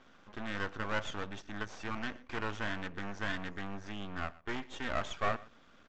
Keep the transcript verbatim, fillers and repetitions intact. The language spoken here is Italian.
ottenere attraverso la distillazione cherosene, benzene, benzina, pece, asfalto